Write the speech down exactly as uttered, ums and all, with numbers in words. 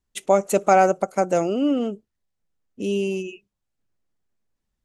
Esporte separado para cada um. E